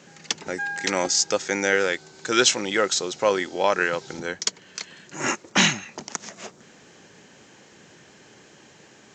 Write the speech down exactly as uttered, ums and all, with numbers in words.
like, you know, stuff in there, like, because it's from New York, so it's probably water up in there.